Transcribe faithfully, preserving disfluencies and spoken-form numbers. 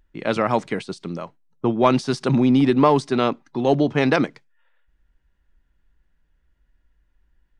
as our healthcare system, though. The one system we needed most in a global pandemic.